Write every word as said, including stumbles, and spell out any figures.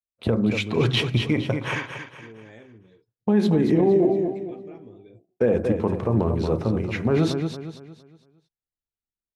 que a noite todinha. Não é, mulher? Mas, bem, Tem pano eu. pra manga. É, tem pano pra manga, exatamente. Mas assim,